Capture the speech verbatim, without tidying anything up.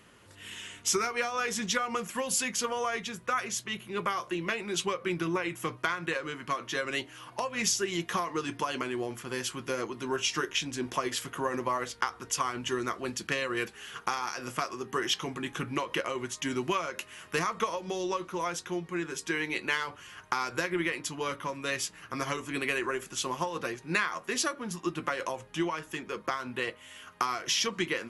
So there we are, ladies and gentlemen, Thrill Seekers of all ages. That is speaking about the maintenance work being delayed for Bandit at Movie Park Germany. Obviously, you can't really blame anyone for this with the with the restrictions in place for coronavirus at the time during that winter period, uh, and the fact that the British company could not get over to do the work. They have got a more localised company that's doing it now. Uh, they're going to be getting to work on this, and they're hopefully going to get it ready for the summer holidays. Now, this opens up the debate of, do I think that Bandit uh, should be getting